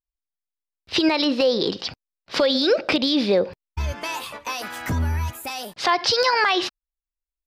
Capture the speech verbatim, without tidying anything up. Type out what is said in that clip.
Finalizei ele. Foi incrível! Só tinham mais